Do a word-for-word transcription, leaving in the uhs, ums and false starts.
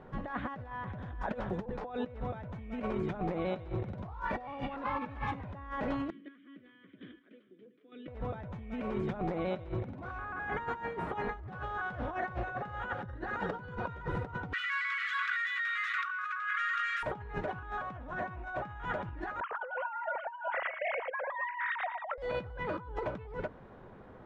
अरे भूगोल चीज हमें कौन पिचकारी अरे भूगोल चीज हमें